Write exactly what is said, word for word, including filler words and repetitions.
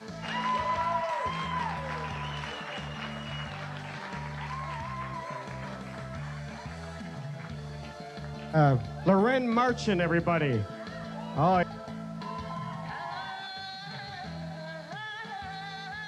Uh, Loren Marchand, everybody. Oh.